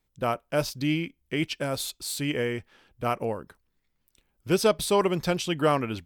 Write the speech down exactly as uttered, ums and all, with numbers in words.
dot s d h s c a dot org. This episode of Intentionally Grounded is